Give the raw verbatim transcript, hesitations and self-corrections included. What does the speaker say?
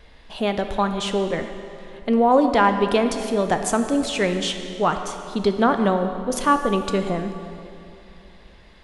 hand upon his shoulder, and Wali Dad began to feel that something strange, what he did not know, was happening to him.